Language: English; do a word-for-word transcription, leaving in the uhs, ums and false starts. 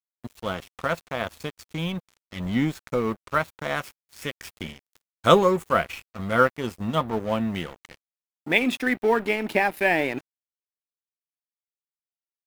slash PressPass sixteen and use code PressPass sixteen. HelloFresh, America's number one meal kit. Main Street Board Game Cafe and